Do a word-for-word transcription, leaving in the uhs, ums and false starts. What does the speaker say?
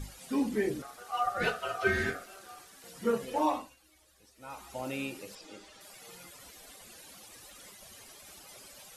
Stupid. You're fucked. It's not funny. It's, it's